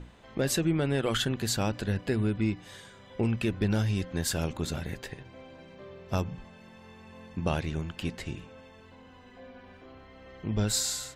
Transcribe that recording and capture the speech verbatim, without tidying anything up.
वैसे भी मैंने रोशन के साथ रहते हुए भी उनके बिना ही इतने साल गुजारे थे। अब बारी उनकी थी। बस